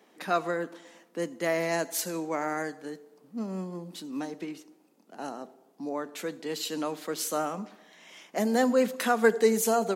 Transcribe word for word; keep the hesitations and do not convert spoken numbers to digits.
cover the dads who are the hmm, maybe uh, more traditional for some. And then we've covered these other